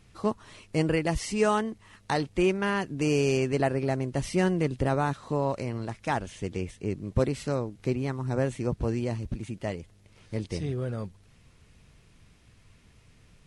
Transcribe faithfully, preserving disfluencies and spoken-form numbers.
en relación al tema de, de la reglamentación del trabajo en las cárceles. Eh, por eso queríamos a ver si vos podías explicitar el tema. Sí, bueno,